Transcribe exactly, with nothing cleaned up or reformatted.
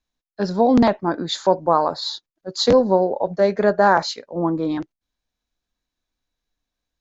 It wol net mei ús fuotballers, it sil wol op degradaasje oangean.